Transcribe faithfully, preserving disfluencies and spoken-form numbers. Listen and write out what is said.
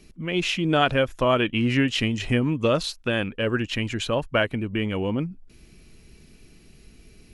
May she not have thought it easier to change him thus than ever to change herself back into being a woman?